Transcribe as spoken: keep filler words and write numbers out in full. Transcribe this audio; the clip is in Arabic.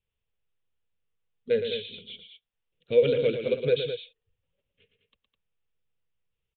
ماشي. هقول لك هقول لك خلاص ماشي.